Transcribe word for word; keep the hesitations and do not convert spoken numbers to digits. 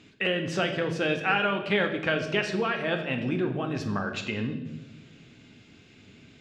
And Psykill says, I don't care because guess who I have? And leader one is marched in.